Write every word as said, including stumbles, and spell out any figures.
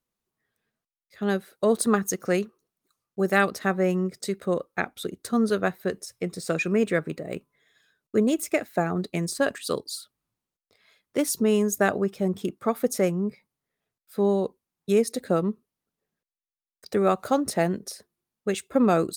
Kind of automatically, without having to put absolutely tons of effort into social media every day, we need to get found in search results. This means that we can keep profiting for years to come through our content, which promotes